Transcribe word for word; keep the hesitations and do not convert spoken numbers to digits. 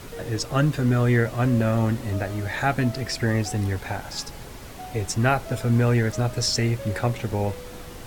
that is unfamiliar, unknown, and that you haven't experienced in your past. It's not the familiar, it's not the safe and comfortable